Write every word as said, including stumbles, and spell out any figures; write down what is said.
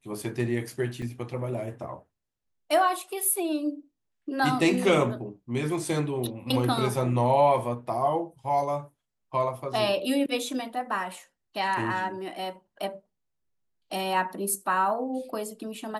que você teria expertise para trabalhar e tal. Eu acho que sim. E Não, tem não- campo, mesmo sendo em uma empresa campo. nova, tal, rola, rola fazer. É, e o investimento é baixo, que é a, a Entendi. minha- é, é, é a principal coisa que me chama